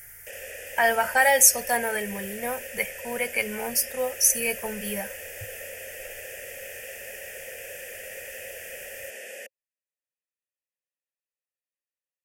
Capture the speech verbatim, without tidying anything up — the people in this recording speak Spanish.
Al bajar al sótano del molino, descubre que el monstruo sigue con vida.